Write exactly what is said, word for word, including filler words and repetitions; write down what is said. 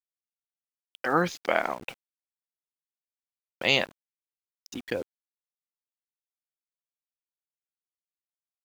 Earthbound. Man. Deep cut.